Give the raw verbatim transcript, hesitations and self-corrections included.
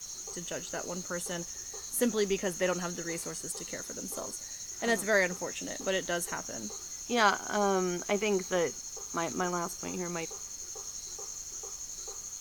to judge that one person simply because they don't have the resources to care for themselves. And it's very unfortunate, but it does happen. Yeah, um, I think that my, my last point here might